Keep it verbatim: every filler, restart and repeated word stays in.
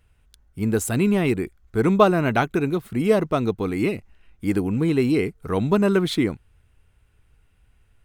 இந்த சனி ஞாயிறு பெரும்பாலான டாக்டருங்க ஃப்ரீயா இருப்பாங்க போலயே, இது உண்மையிலேயே ரொம்ப நல்ல விஷயம்.